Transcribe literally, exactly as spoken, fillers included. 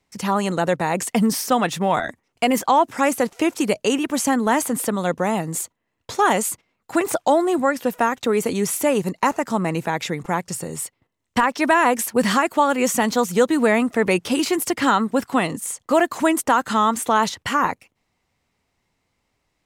Italian leather bags, and so much more. And is all priced at fifty to eighty percent less than similar brands. Plus, Quince only works with factories that use safe and ethical manufacturing practices. Pack your bags with high-quality essentials you'll be wearing for vacations to come with Quince. Go to quince.com slash pack